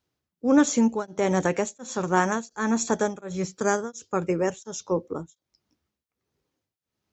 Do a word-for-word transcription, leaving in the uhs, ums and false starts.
Una cinquantena d'aquestes sardanes han estat enregistrades per diverses cobles.